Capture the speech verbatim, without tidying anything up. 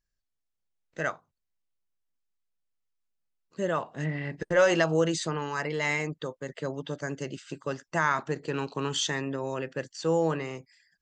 Però, però, eh, però i lavori sono a rilento perché ho avuto tante difficoltà, perché non conoscendo le persone.